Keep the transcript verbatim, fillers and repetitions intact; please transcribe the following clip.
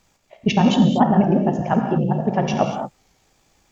Die spanischen Motoren nahmen ebenfalls im Kampf gegen den nordafrikanischen auf.